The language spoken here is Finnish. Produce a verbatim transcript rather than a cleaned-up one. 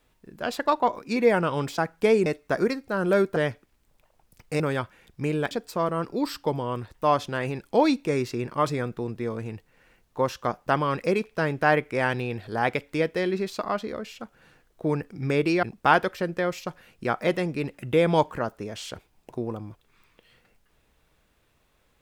Tässä koko ideana on säkkein, että yritetään löytää enoja, millä saadaan uskomaan taas näihin oikeisiin asiantuntijoihin, koska tämä on erittäin tärkeää niin lääketieteellisissä asioissa kuin median päätöksenteossa ja etenkin demokratiassa kuulemma.